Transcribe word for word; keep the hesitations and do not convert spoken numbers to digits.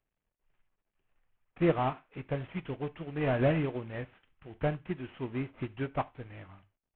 Terra est ensuite retournée à l'aéronef pour tenter de sauver ses deux partenaires.